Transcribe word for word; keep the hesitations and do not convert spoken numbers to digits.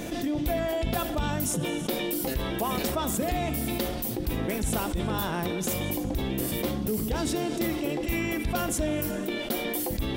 Entre o bem e a paz. Pode fazer, pensar demais do que a gente tem que fazer.